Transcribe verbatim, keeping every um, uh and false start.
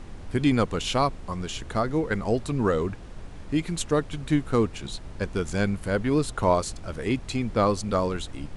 Fitting up a shop on the Chicago and Alton Road, he constructed two coaches at the then fabulous cost of eighteen thousand dollars each.